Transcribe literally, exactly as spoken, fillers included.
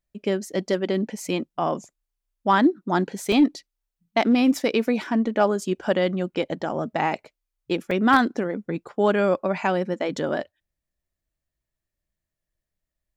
gives a dividend percent of one, one percent. That means for every one hundred dollars you put in, you'll get a dollar back every month or every quarter or however they do it.